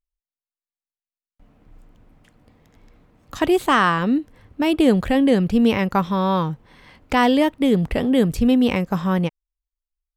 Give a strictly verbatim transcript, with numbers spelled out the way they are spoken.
ข้อที่สามไม่ดื่มเครื่องดื่มที่มีแอลกอฮอล์การเลือกดื่มเครื่องดื่มที่ไม่มีแอลกอฮอล์เนี่ย